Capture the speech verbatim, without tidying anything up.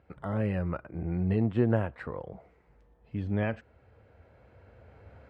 I am Ninja Natural. He's natural.